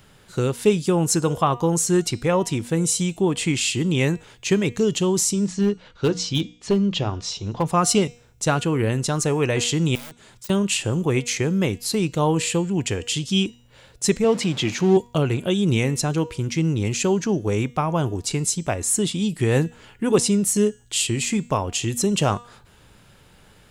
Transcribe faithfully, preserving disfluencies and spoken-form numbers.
和费用自动化公司 Tipalti 分析过去十年全美各州薪资和其增长情况，发现加州人将在未来十年将成为全美最高收入者之一。Tipalti 指出，二零二一年加州平均年收入为八万五千七百四十亿元，如果薪资持续保持增长，